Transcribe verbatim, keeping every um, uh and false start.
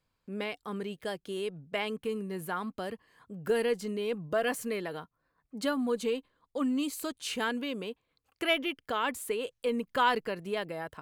میں امریکہ کے بینکنگ نظام پر گرجنے برسنے لگا جب مجھے انیس سو چھیانوے میں کریڈٹ کارڈ سے انکار کر دیا گیا تھا۔